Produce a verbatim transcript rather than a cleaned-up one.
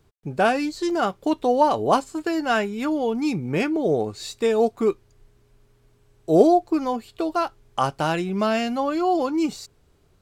大事なことは忘れないようにメモをしておく。多くの人が当たり前のように